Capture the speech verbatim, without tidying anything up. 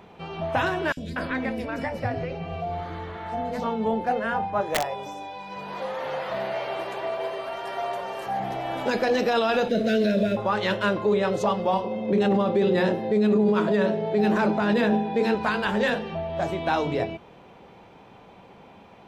Tanah akan dimakan cacing. Sombongkan apa, guys? Makanya kalau ada tetangga bapak yang angkuh, yang sombong dengan mobilnya, dengan rumahnya, dengan hartanya, dengan tanahnya, kasih tahu dia.